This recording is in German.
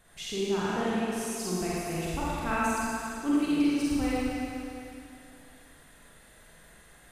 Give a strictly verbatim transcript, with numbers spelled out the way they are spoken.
Steht da alle Links zum Backstage Podcast und wie ihr dieses Projekt